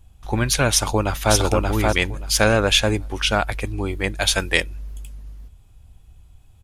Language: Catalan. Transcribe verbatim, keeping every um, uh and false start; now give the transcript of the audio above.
Comença la segona fase del moviment, s'ha de deixar d'impulsar aquest moviment ascendent.